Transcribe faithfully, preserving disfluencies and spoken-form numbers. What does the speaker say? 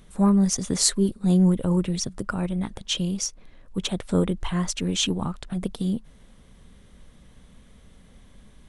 formless as the sweet languid odors of the garden at the Chase, which had floated past her as she walked by the gate.